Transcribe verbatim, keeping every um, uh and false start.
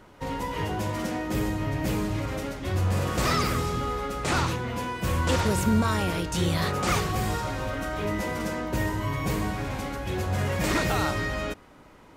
It was my idea.